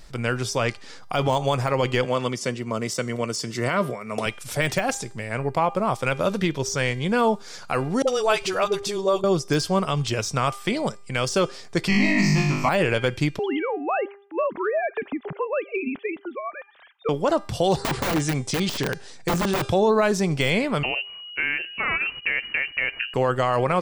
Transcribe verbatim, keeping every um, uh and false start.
And they're just like, I want one. How do I get one? Let me send you money. Send me one as soon as you have one. And I'm like, fantastic, man. We're popping off. And I have other people saying, you know, I really liked your other two logos. This one, I'm just not feeling, you know? So the community is divided. I've had people, you don't like, love React, and people put like eighty faces on it. So what a polarizing t-shirt. Is it a polarizing game? I mean, Gorgar, when I was